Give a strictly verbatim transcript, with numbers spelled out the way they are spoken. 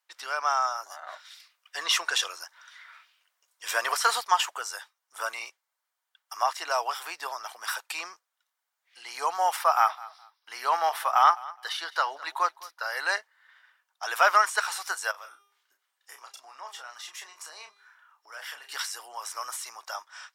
תראה מה... אין לי שום קשר לזה. ואני רוצה לעשות משהו כזה. ואני אמרתי לעורך וידאו, אנחנו מחכים ליום ההופעה. ליום ההופעה, תשאיר את הרובליקות, את האלה. הלוואי ולא נצטרך לעשות את זה, אבל עם התמונות של האנשים שנמצאים, אולי חלק יחזרו, אז לא נשים אותם.